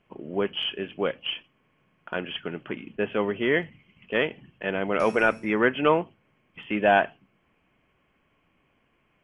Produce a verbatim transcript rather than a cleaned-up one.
which is which. I'm just going to put this over here, okay, and I'm going to open up the original. You see that